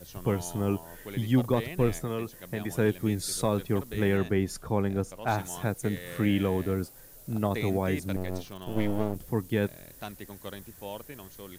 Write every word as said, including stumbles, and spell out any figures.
personal. You got personal and decided to insult your player base, calling us asshats and freeloaders. Not a wise move. We won't forget.